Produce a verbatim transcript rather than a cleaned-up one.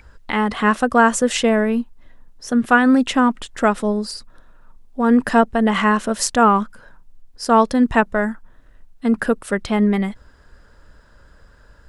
Add half a glass of sherry, some finely chopped truffles, one cup and a half of stock, salt and pepper, and cook for ten minutes.